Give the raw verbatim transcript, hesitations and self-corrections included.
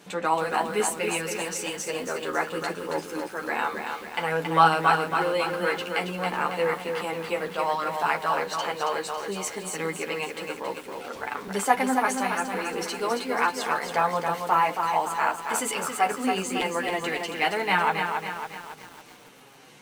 dollar that this video is going to see is going to go directly to the World Food Program. And I would love, I would really encourage anyone out there, if you can, if you have a dollar, five dollars, ten dollars, please consider giving it to the World Food Program. The second request I have for you is to go into your app store and download the Five Calls app. This is incredibly easy, and we're going to do it together now.